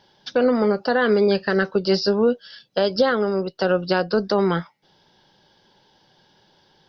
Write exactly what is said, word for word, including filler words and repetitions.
yafashwe n'umuntu utaramenyekana kugeza ubu yajyanywe mu bitaro bya Dodoma.